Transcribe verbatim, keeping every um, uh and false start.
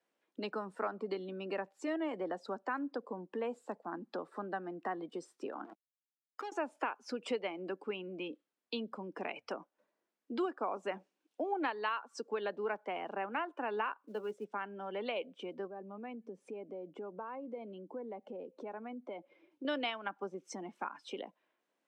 nei confronti dell'immigrazione e della sua tanto complessa quanto fondamentale gestione. Cosa sta succedendo quindi in concreto? Due cose. Una là su quella dura terra e un'altra là dove si fanno le leggi e dove al momento siede Joe Biden in quella che chiaramente non è una posizione facile.